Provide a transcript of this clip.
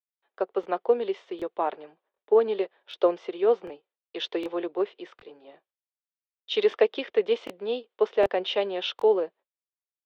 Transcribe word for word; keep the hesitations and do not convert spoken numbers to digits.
Как познакомились с ее парнем, поняли, что он серьезный и что его любовь искренняя. Через каких-то десять дней после окончания школы